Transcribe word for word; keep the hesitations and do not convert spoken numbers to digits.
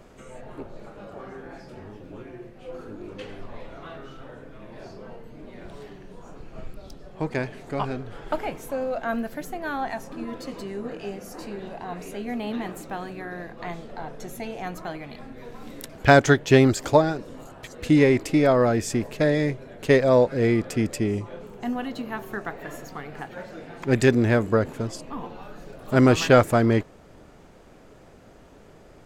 Okay, go oh, ahead. Okay, so um, the first thing I'll ask you to do is to um, say your name and spell your and uh, to say and spell your name. Patrick James Klatt, P A T R I C K K L A T T. And what did you have for breakfast this morning, Patrick? I didn't have breakfast. Oh, I'm a chef. I make